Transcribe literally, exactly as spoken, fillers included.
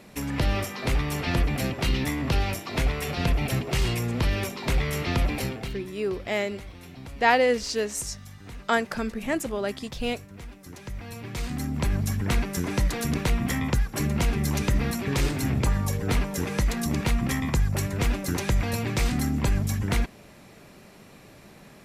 For you, and that is just incomprehensible. Like, you can't